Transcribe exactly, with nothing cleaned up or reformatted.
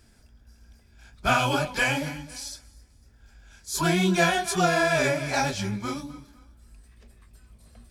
Power dance, swing and sway as you move.